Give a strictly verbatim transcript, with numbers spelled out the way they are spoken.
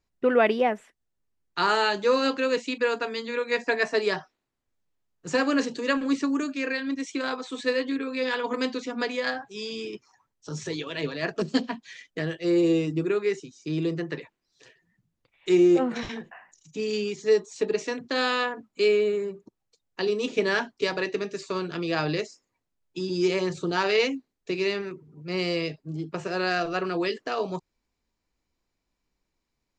¿Tú lo harías? Ah, yo creo que sí, pero también yo creo que fracasaría. O sea, bueno, si estuviera muy seguro que realmente sí iba a suceder, yo creo que a lo mejor me entusiasmaría y son seis horas, igual es harto. Ya, no, eh, yo creo que sí, sí lo intentaría. Eh, Uf, si se, se presenta eh, alienígenas que aparentemente son amigables y en su nave te quieren eh, pasar a dar una vuelta o